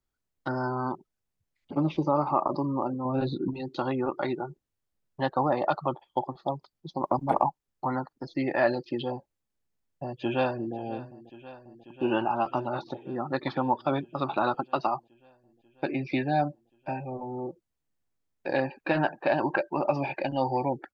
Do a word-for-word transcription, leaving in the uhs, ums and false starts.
آه، أنا في صراحة أظن أنه جزء من التغير أيضا. هناك وعي أكبر بحقوق الفرد خصوصا المرأة، وهناك تسيير أعلى تجاه آه، تجاه ال- تجاه العلاقات غير الصحية، لكن في المقابل أصبحت العلاقات أضعف. فالالتزام آه، آه، كان كان وك- وأصبح كأنه هروب.